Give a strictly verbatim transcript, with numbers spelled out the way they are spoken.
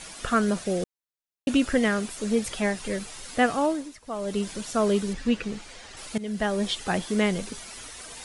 Upon the whole, it may be pronounced of his character that all his qualities were sullied with weakness and embellished by humanity.